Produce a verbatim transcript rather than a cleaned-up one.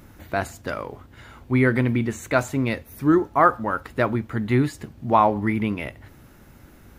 Manifesto. We are going to be discussing it through artwork that we produced while reading it.